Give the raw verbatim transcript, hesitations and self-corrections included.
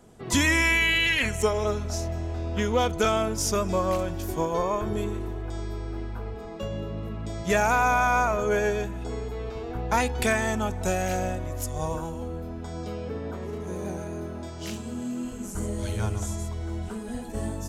Jesus, you have done so much for me. Yahweh, I cannot tell it all. Yeah. Jesus, you have done